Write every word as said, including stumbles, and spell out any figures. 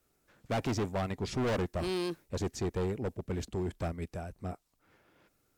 väkisin vaan niin kuin suoritan, mm. ja sitten siitä ei loppupelissä tule yhtään mitään. Et mä